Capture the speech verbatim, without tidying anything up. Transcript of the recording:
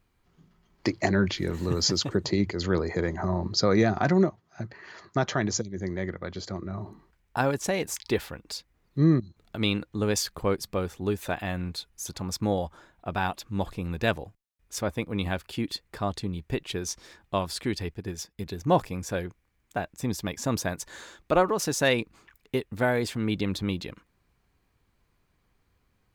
the energy of Lewis's critique is really hitting home. So yeah, I don't know. I'm not trying to say anything negative. I just don't know. I would say it's different. Mm. I mean, Lewis quotes both Luther and Sir Thomas More about mocking the devil. So I think when you have cute, cartoony pictures of Screwtape, it is it is mocking. So that seems to make some sense. But I would also say it varies from medium to medium.